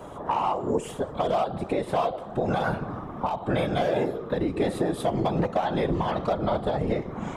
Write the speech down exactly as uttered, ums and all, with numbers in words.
उस राज्य के साथ पुनः अपने नए तरीके से संबंध का निर्माण करना चाहिए।